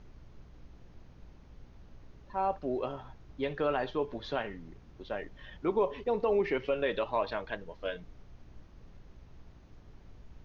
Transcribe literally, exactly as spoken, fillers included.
它不呃，严格来说不算鱼，不算鱼。如果用动物学分类的话，我想想看怎么分。